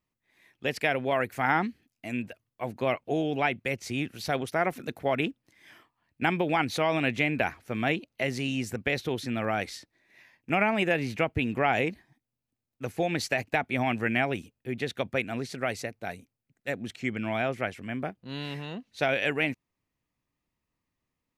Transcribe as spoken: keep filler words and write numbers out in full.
Let's go to Warwick Farm, and I've got all late bets here. So we'll start off at the quaddie. Number one, Silent Agenda for me, as he is the best horse in the race. Not only that he's dropping grade, the form is stacked up behind Vernelli, who just got beaten a listed race that day. That was Cuban Royale's race, remember? Mm-hmm. So it ran